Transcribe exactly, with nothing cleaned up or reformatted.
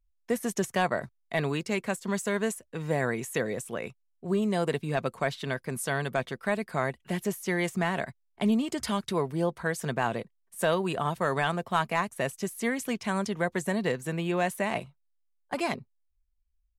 This is Discover, and we take customer service very seriously. We know that if you have a question or concern about your credit card, that's a serious matter, and you need to talk to a real person about it. So we offer around-the-clock access to seriously talented representatives in the U S A. Again,